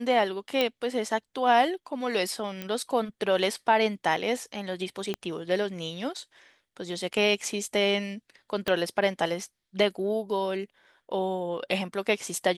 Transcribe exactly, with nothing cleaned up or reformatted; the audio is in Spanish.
de algo que pues es actual, como lo es- son los controles parentales en los dispositivos de los niños. Pues yo sé que existen controles parentales de Google o ejemplo que exista